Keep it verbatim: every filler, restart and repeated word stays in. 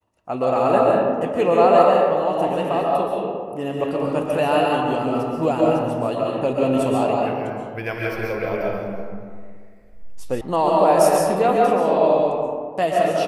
all'orale, e poi l'orale, una volta che l'hai fatto, viene bloccato per tre anni, due anni, due anni se non sbaglio, per due anni solari. Vediamo se sei laureato. No, questo più che altro pesa